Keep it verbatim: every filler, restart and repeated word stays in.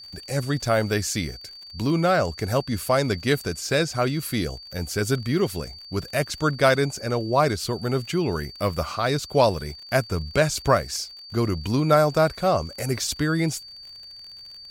every time they see it. Blue Nile can help you find the gift that says how you feel and says it beautifully, with expert guidance and a wide assortment of jewelry of the highest quality at the best price. Go to Blue Nile dot com and experience